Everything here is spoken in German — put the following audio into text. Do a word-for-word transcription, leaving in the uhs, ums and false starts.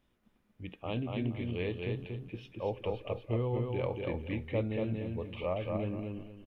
Mit einigen Geräten ist auch das Abhören der auf den B-Kanälen übertragenen